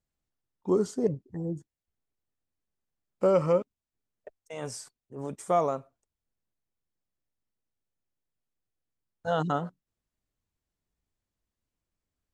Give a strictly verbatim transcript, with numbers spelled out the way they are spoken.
Com certeza. Aham. Tenso, eu vou te falar. Aham.